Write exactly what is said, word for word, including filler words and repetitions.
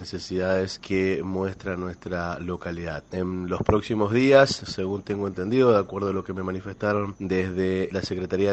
necesidades que muestra nuestra localidad. En los próximos días, según tengo entendido, de acuerdo a lo que me manifestaron desde la Secretaría